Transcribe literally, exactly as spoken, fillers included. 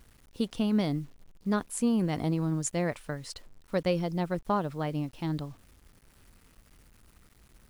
He came in, not seeing that anyone was there at first, for they had never thought of lighting a candle.